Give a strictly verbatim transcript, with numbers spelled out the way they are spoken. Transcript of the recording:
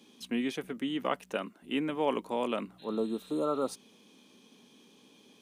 Smyger sig förbi vakten, in i vallokalen och lägger flera röster.